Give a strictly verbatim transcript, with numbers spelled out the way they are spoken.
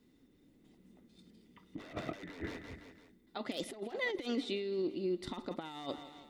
Okay, so one of the things you, you talk about